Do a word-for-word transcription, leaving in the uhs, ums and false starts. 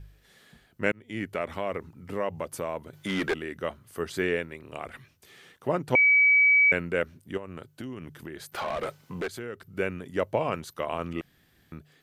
Men ITER har drabbats av ideliga förseningar. Kvanthoppande John Thunqvist har besökt den japanska anläggningen